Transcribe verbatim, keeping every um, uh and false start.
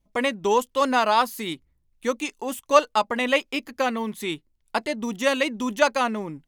ਆਪਣੇ ਦੋਸਤ ਤੋਂ ਨਾਰਾਜ਼ ਸੀ ਕਿਉਂਕਿ ਉਸ ਕੋਲ ਆਪਣੇ ਲਈ ਇੱਕ ਕਾਨੂੰਨ ਸੀ ਅਤੇ ਦੂਜਿਆਂ ਲਈ ਦੂਜਾ ਕਾਨੂੰਨ।